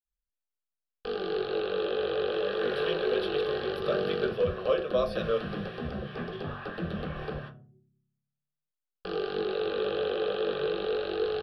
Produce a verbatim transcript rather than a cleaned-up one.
In welche Richtung wir uns da entwickeln sollen. Heute war es ja eine